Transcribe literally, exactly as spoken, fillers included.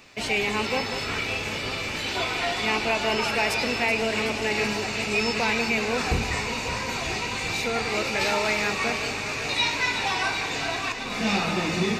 यहाँ पर यहाँ पर आप दानिश का आइसक्रीम खाएगा और हम अपना जो नींबू पानी है वो, शोर बहुत लगा हुआ है यहाँ पर।